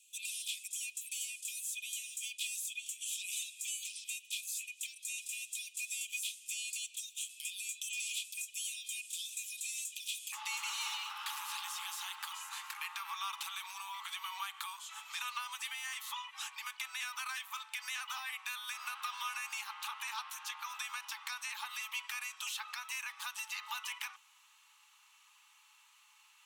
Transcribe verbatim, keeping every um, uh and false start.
मेरा नाम जिवें आईफोन नी मैं किन्ने दा राइफल किन्ने दा आइडल इन्ना ता माणे नी हत्थां ते हत्थ चकाउंदे मैं चक्का जे हले भी करे तू शक्कां जे रखां जे जेबां च